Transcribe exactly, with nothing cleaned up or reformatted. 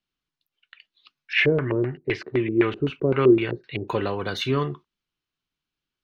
Sherman escribió sus parodias en colaboración